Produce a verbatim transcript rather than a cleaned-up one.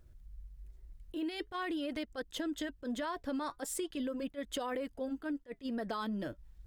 इ'नें प्हाड़ियें दे पच्छम च पंजाह् थमां अस्सी किलोमीटर चौड़े कोंकण तटी मैदान न।